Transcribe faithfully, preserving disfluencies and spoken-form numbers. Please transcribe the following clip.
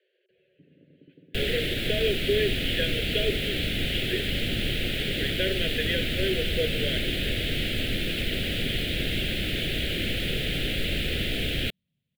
El resultado fue Tyrannosaurus vive. Brindar material nuevo cuatro años.